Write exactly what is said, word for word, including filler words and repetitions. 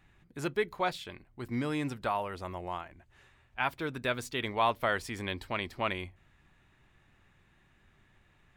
is a big question with millions of dollars on the line. After the devastating wildfire season in twenty twenty,